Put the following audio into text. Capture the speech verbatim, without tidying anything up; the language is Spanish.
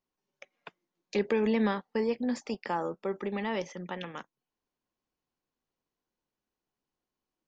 El problema fue diagnosticado por primera vez en Panamá.